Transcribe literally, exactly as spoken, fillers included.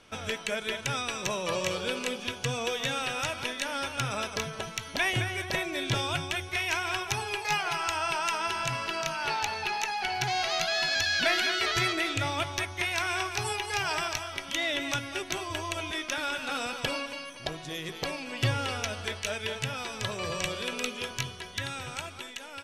करना और मुझको याद आना दो, मैं एक दिन लौट के आऊंगा, मैं एक दिन लौट के आऊंगा, ये मत भूल जाना तुम, मुझे तुम याद करना।